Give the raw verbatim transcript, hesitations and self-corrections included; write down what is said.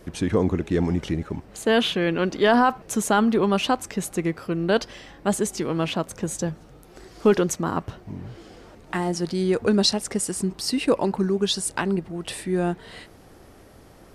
die Psychoonkologie am Uniklinikum. Sehr schön. Und ihr habt zusammen die Ulmer Schatzkiste gegründet. Was ist die Ulmer Schatzkiste? Holt uns mal ab. Also die Ulmer Schatzkiste ist ein psychoonkologisches Angebot für